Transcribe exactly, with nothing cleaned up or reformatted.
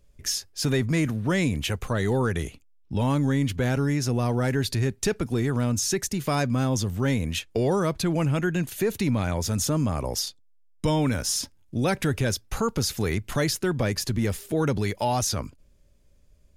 So they've made range a priority. Long-range batteries allow riders to hit typically around sixty-five miles of range or up to one hundred fifty miles on some models. Bonus, Lectric has purposefully priced their bikes to be affordably awesome.